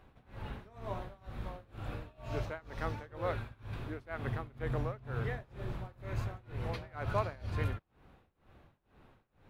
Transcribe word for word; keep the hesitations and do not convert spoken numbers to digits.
No, no, I don't have cars. Just happened to come take a look. You just happened to come to take a look, or? Yes, it was my first time. Well, I thought I had seen you.